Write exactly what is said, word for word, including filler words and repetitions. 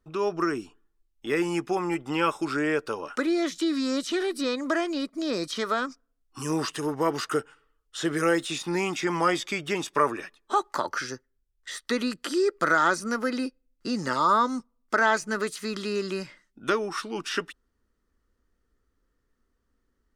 Добрый. Я и не помню дня хуже этого. Прежде вечера день бронить нечего. Неужто вы, бабушка, собираетесь нынче майский день справлять? А как же? Старики праздновали, и нам праздновать велели. Да уж лучше б